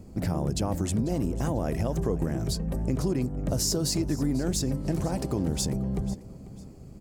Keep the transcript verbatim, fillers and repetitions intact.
College offers many allied health programs, including associate degree nursing and practical nursing.